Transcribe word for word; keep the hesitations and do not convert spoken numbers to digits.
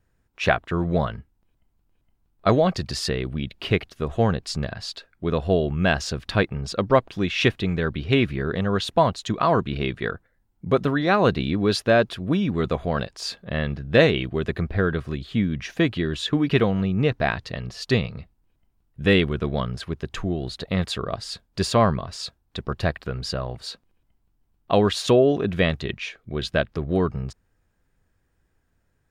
Chapter one. I wanted to say we'd kicked the hornet's nest, with a whole mess of Titans abruptly shifting their behavior in a response to our behavior, but the reality was that we were the hornets, and they were the comparatively huge figures who we could only nip at and sting. They were the ones with the tools to answer us, disarm us, to protect themselves. Our sole advantage was that the Wardens